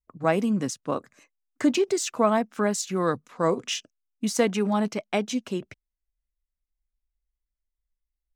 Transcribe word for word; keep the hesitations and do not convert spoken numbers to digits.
writing this book. Could you describe for us your approach? You said you wanted to educate people.